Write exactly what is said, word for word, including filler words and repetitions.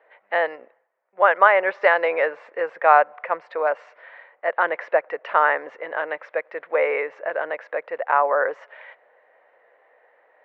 And what my understanding is, is God comes to us at unexpected times, in unexpected ways, at unexpected hours.